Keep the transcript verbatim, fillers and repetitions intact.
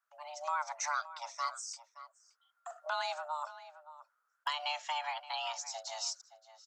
But he's more of a drunk, if that's believable. My new favorite thing is to just